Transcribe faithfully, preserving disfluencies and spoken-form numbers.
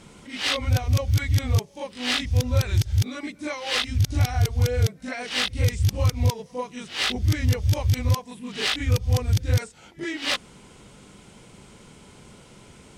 He coming out no bigger than a fucking leaf of lettuce. And let me tell all you tired wearing tag and case butt motherfuckers who be in your fucking office with your feet up on the desk. Be my